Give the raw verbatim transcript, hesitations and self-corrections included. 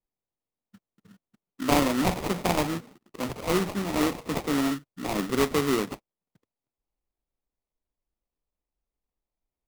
By in nachtefaden komt eten reed te stean nei grutte wylden.